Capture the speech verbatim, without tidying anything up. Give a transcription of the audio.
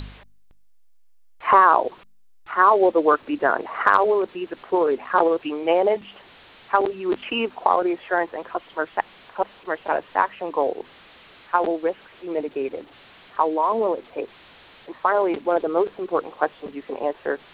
How? How will the work be done? How will it be deployed? How will it be managed? How will you achieve quality assurance and customer, customer satisfaction goals? How will risks be mitigated? How long will it take? And finally, one of the most important questions you can answer